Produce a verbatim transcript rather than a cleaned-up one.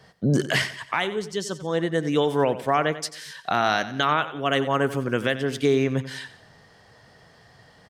I was disappointed in the overall product. Uh, not what I wanted from an Avengers game.